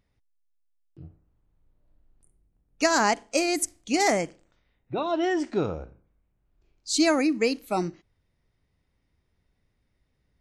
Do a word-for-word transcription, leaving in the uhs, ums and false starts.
God is good. God is good. Shall we read from